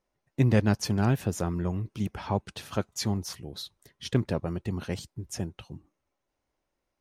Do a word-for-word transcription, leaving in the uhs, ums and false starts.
In der Nationalversammlung blieb Haupt fraktionslos, stimmte aber mit dem rechten Zentrum.